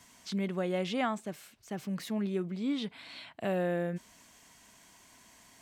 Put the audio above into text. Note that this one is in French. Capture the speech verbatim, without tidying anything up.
continuer de voyager, hein, sa, sa fonction l'y oblige. Euh,